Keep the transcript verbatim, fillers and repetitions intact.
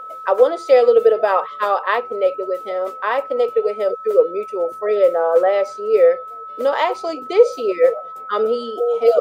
I want to share a little bit about how I connected with him. I connected with him through a mutual friend uh, last year. You know, actually this year, um, he helped